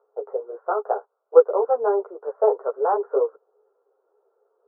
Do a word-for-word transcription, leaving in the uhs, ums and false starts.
in Lusaka, with over ninety percent of landfills